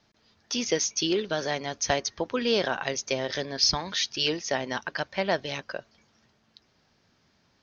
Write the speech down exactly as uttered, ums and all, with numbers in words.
Dieser Stil war seinerzeit populärer als der Renaissance-Stil seiner A-cappella-Werke.